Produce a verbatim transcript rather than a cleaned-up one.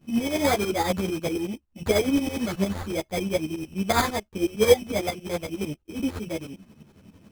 ಮೂವರು ರಾಜರುಗಳು ಜೈಮಿನಿ ಮಹರ್ಷಿಯ ಕೈಯಲ್ಲಿ ವಿವಾಹಕ್ಕೆ ಯೋಗ್ಯ ಲಗ್ನವನ್ನು ಇರಿಸಿದರು.